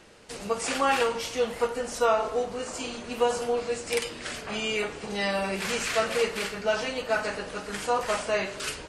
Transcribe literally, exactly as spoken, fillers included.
Максимально учтен потенциал области и возможности, и э, есть конкретные предложения, как этот потенциал поставить